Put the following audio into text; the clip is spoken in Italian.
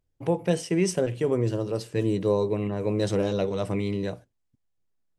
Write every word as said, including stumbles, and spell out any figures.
Un po' pessimista perché io poi mi sono trasferito con, con mia sorella, con la famiglia.